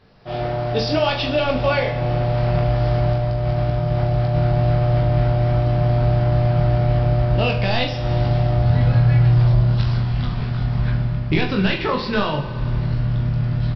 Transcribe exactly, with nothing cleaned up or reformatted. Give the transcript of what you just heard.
The snow actually lit on fire. Look, guys. You got some nitro snow.